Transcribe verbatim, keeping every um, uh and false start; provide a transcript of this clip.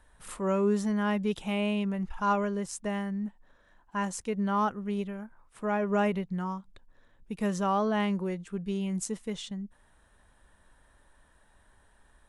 Frozen I became, and powerless then. Ask it not, reader, for I write it not, because all language would be insufficient.